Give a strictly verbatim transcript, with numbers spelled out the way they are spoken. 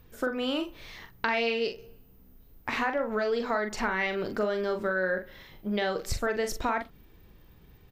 For me, I had a really hard time going over notes for this podcast.